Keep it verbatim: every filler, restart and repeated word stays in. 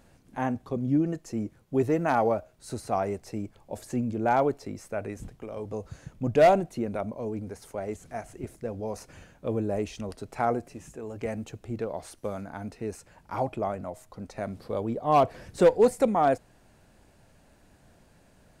and community within our society of singularities, that is the global modernity. And I'm owing this phrase as if there was a relational totality still again to Peter Osborne and his outline of contemporary art. So Ostermeyer's